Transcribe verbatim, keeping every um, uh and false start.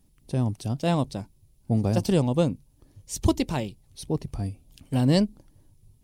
짜영업자. 짜영업자. 뭔가요? 짜투리 영업은 스포티파이. 스포티파이라는